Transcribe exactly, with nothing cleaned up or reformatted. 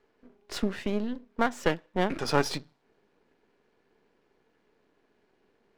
zu viel Masse. Ja? Das heißt, die